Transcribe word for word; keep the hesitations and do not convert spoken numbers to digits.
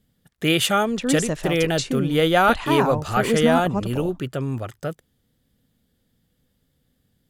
तेषां चरित्रेण तुल्यया एव भाषया निरूपितं वर्तते।